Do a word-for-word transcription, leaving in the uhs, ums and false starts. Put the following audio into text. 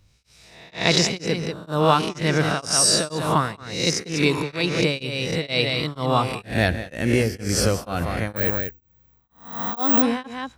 I just think that Milwaukee's never felt so fine. It's going to be a great day today in Milwaukee. Man, N B A is going to be so fun. Can't wait. How long do we have?